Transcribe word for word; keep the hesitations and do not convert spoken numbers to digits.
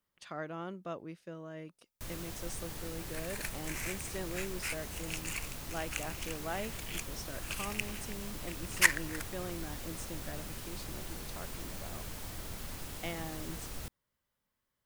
hard on, but we feel like it makes us look really good, and instantly we start getting like after like, people start commenting, and instantly you're feeling that instant gratification like you were talking about. And